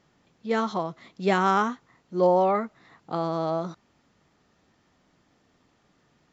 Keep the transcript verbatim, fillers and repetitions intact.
呀嗬呀 lor uh